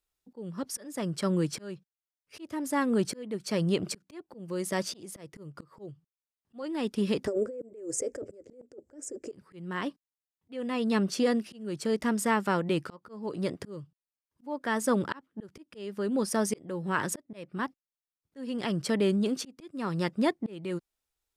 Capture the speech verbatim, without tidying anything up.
cùng hấp dẫn dành cho người chơi. Khi tham gia, người chơi được trải nghiệm trực tiếp cùng với giá trị giải thưởng cực khủng. Mỗi ngày thì hệ thống game đều sẽ cập nhật liên tục các sự kiện khuyến mãi. Điều này nhằm tri ân khi người chơi tham gia vào để có cơ hội nhận thưởng. Vua Cá Rồng App được thiết kế với một giao diện đồ họa rất đẹp mắt. Từ hình ảnh cho đến những chi tiết nhỏ nhặt nhất để đều